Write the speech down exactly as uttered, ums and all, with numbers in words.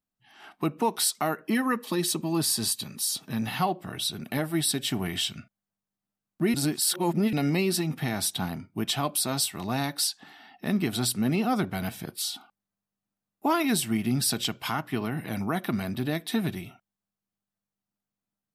But books are irreplaceable assistants and helpers in every situation. Reading is an amazing pastime which helps us relax and gives us many other benefits. Why is reading such a popular and recommended activity?